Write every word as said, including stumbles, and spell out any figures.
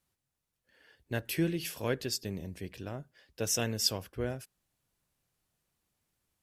Natürlich freut es den Entwickler, dass seine Software